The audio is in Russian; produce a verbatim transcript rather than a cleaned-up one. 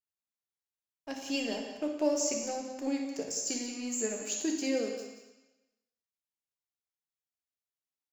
Афина, пропал сигнал пульта с телевизором, что делать?